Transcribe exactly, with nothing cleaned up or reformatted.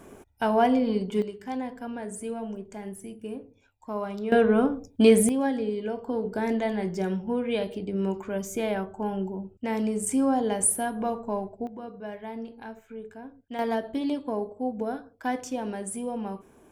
Awali lilijulikana kama Ziwa Mwitanzige kwa Wanyoro, ni ziwa lililoko Uganda na Jamhuri ya Kidemokrasia ya Kongo, na ni ziwa la saba kwa ukubwa barani Afrika na la pili kwa ukubwa kati ya maziwa makubwa